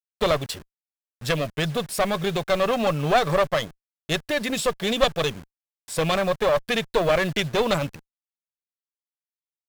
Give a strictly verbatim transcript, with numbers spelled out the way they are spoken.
ଲାଗୁଛି ଯେ ମୁଁ ବିଦ୍ୟୁତ ସାମଗ୍ରୀ ଦୋକାନରୁ ମୋ ନୂଆ ଘର ପାଇଁ ଏତେ ଜିନିଷ କିଣିବା ପରେ ବି ସେମାନେ ମୋତେ ଅତିରିକ୍ତ ୱାରେଣ୍ଟି ଦେଉନାହାନ୍ତି।